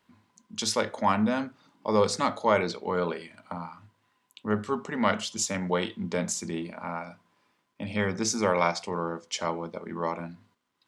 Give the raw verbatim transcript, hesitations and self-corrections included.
just like Quondam, although it's not quite as oily. Uh, we're pretty much the same weight and density. Uh, and here, this is our last order of cha wood that we brought in.